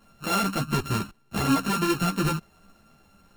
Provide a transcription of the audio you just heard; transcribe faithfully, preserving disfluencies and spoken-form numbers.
तैयार करते थे और मतलब ये था कि जब